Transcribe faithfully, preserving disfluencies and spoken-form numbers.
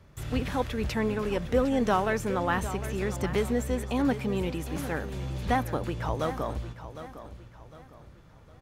We've helped return nearly a billion dollars in the last six years to businesses and the communities we serve. That's what we call local.